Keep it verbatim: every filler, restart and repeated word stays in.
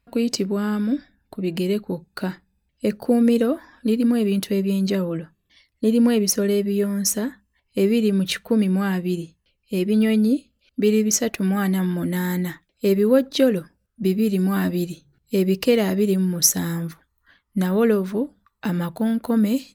kuyitibwamu ku bigere kwokka. Ekkuumiro lirimu ebintu eby'enjawulo. Lirimu ebisolo ebiyonsa ebiri mu kikumi mu abiri, ebinyonyi biri bisatu mu ana mu munaana, ebiwojjolo bibiri mu abiri, ebikere abiri mu musanvu, nawolovu, amakonkome